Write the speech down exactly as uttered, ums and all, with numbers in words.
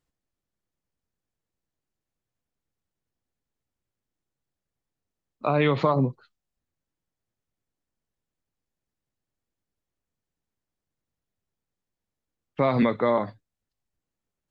ايوه فاهمك. فاهمك اه.